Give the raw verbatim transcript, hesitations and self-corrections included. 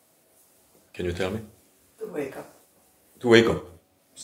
Can you tell me? To wake up. To wake up.